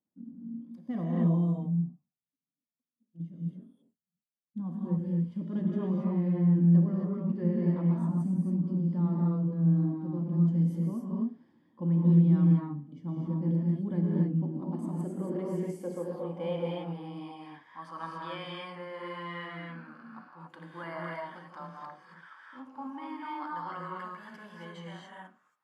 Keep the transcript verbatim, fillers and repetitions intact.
Mhmm, però diciamo no figurati, cioè però diciamo che da quello che ho capito è abbastanza in continuità con Papa Francesco, come linea diciamo di apertura ed è un po' abbastanza progressista su alcuni temi, non so, l'ambiente, appunto le guerre e quant'altro. Un po' meno, da quello che ho capito invece